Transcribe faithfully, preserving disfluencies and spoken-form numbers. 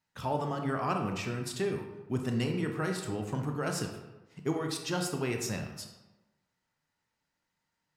Call them on your auto insurance too with the Name Your Price tool from Progressive. It works just the way it sounds.